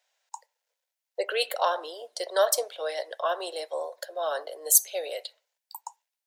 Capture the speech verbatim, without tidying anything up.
The Greek army did not employ an army-level command in this period.